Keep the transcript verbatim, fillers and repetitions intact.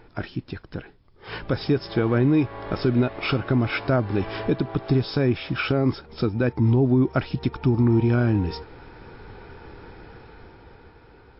архитекторы. Последствия войны, особенно широкомасштабной, это потрясающий шанс создать новую архитектурную реальность.